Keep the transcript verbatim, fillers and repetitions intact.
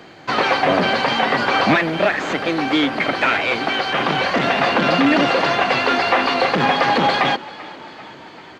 Mandrak sa hindi kartae.